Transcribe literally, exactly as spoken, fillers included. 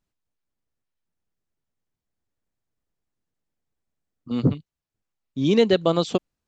Hı hı. Yine de bana sor.